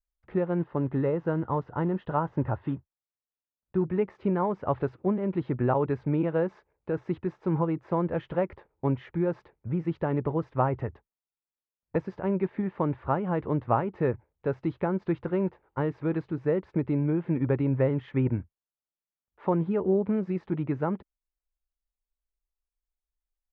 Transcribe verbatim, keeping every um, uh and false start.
Klirren von Gläsern aus einem Straßencafé. Du blickst hinaus auf das unendliche Blau des Meeres, das sich bis zum Horizont erstreckt, und spürst, wie sich deine Brust weitet. Es ist ein Gefühl von Freiheit und Weite, das dich ganz durchdringt, als würdest du selbst mit den Möwen über den Wellen schweben. Von hier oben siehst du die gesamte